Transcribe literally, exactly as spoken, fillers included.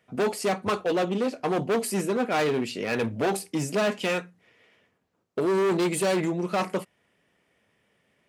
Boks yapmak olabilir ama boks izlemek ayrı bir şey. Yani boks izlerken o ne güzel yumruk attı